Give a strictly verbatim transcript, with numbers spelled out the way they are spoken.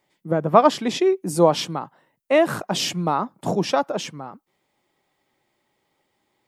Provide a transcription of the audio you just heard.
והדבר השלישי זו אשמה. איך אשמה, תחושת אשמה,